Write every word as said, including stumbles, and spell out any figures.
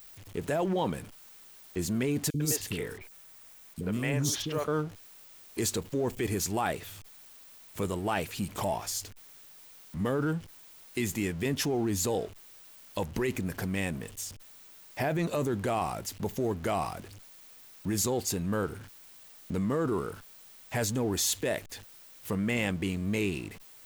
if that woman is made to miscarry, the man who struck her is to forfeit his life for the life he cost. Murder is the eventual result of breaking the commandments. Having other gods before God results in murder. The murderer has no respect for man being made